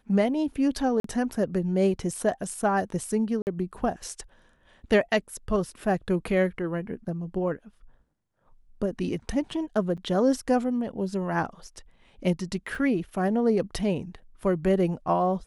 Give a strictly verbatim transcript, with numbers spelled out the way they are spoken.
Many futile attempts have been made to set aside the singular bequest. Their ex post facto character rendered them abortive. But the attention of a jealous government was aroused, and a decree finally obtained forbidding all